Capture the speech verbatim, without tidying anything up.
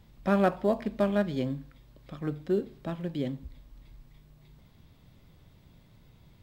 Parla poc et parla bien. Parle peu, parle bien.